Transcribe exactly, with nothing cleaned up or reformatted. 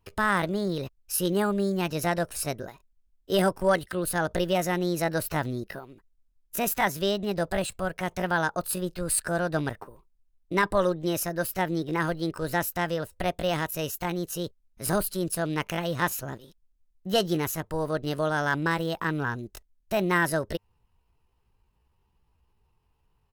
K pár míľ si neumíňať zadok v sedle. Jeho kôň klusal priviazaný za dostavníkom. Cesta z Viedne do Prešporka trvala od svitu skoro do mrku. Napoludne sa dostavník na hodinku zastavil v prepriehacej stanici s hostincom na kraji Haslavy. Dedina sa pôvodne volala Marie Anland. Ten názov pri